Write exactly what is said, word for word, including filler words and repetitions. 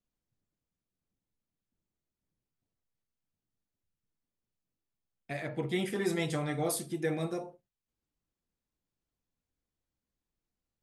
É, é porque, infelizmente, é um negócio que demanda.